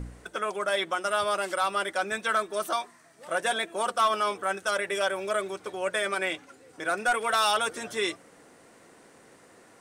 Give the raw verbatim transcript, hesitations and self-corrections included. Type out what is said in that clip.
కూడా ఈ బండరామారం గ్రామానికి అందించడం కోసం ప్రజల్ని కోరుతా ఉన్నాం. ప్రణీతారెడ్డి గారి ఉంగరం గుర్తుకు ఓటేయమని మీరందరూ కూడా ఆలోచించి